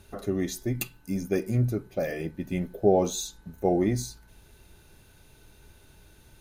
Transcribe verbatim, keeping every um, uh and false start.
characteristic is the interplay between Quo's voice